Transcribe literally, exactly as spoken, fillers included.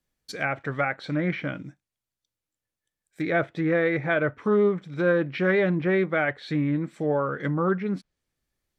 after vaccination. The F D A had approved the J and J vaccine for emergency